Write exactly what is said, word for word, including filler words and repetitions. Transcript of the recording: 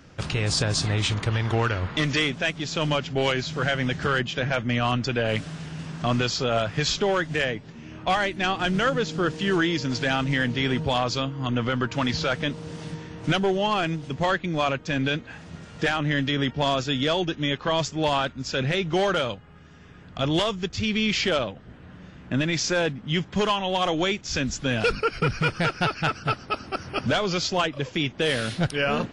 F K assassination come in, Gordo. Indeed. Thank you so much, boys, for having the courage to have me on today on this uh, historic day. All right, now, I'm nervous for a few reasons down here in Dealey Plaza on November twenty-second. Number one, the parking lot attendant down here in Dealey Plaza yelled at me across the lot and said, "Hey, Gordo, I love the T V show." And then he said, "You've put on a lot of weight since then." That was a slight defeat there. Yeah.